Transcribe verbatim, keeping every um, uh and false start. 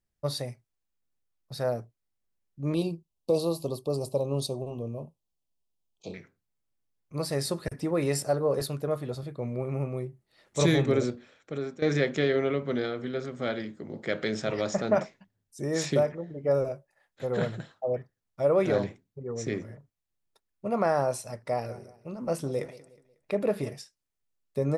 no sé, o sea, mil pesos te los puedes gastar en un segundo, ¿no? Sí. No sé, es subjetivo y es algo, es un tema filosófico muy, muy, muy Sí, por profundo, eso, ¿eh? por eso te decía que ahí uno lo pone a filosofar y como que a pensar bastante. Sí, está Sí, complicada, pero bueno, a ver, a ver, voy yo, dale, voy yo, voy yo, sí. eh. Una más acá, una más leve. ¿Qué prefieres?